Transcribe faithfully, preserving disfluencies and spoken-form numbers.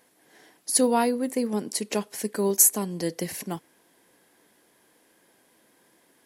So why would they want to drop the gold standard if not?